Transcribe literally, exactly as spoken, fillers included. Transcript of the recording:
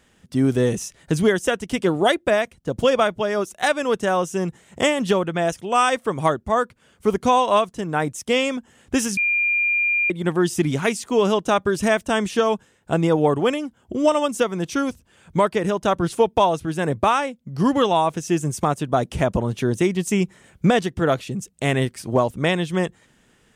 do this, as we are set to kick it right back to play-by-play hosts Evan Witalison and Joe Damask live from Hart Park for the call of tonight's game. This is University High School Hilltoppers halftime show on the award-winning one oh one point seven The Truth. Marquette Hilltoppers football is presented by Gruber Law Offices and sponsored by Capital Insurance Agency, Magic Productions, Annex Wealth Management.